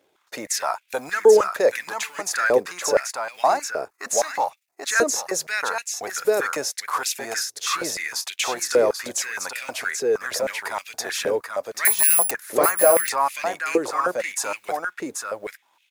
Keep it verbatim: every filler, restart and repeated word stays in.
Pizza, the number one pick in Detroit style pizza. Why? It's simple. It's Jets simple. is better. Jets with the thickest, crispiest, cheesiest Detroit style pizza in the country. There's no competition. No competition. Right now, get five dollars off any corner pizza with corner pizza with